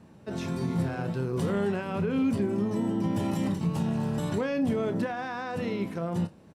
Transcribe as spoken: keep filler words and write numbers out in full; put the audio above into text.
We had to learn how to do when your daddy comes.